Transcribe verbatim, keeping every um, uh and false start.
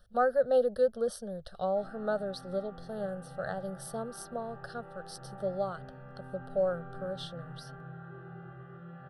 Margaret made a good listener to all her mother's little plans for adding some small comforts to the lot of the poorer parishioners.